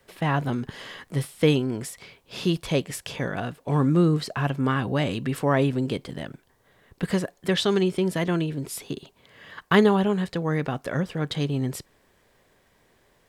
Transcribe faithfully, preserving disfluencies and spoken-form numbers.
fathom the things he takes care of or moves out of my way before I even get to them. Because there's so many things I don't even see. I know I don't have to worry about the earth rotating and